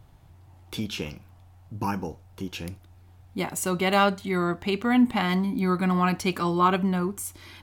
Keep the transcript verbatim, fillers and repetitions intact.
teaching, Bible teaching. Yeah, so get out your paper and pen. You're going to want to take a lot of notes.